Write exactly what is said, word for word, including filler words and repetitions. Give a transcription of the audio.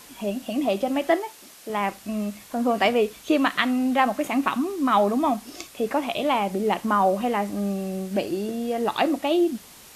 hiển hiển thị trên máy tính ấy, là um, thường thường tại vì khi mà anh ra một cái sản phẩm màu đúng không, thì có thể là bị lệch màu hay là um, bị lỗi một cái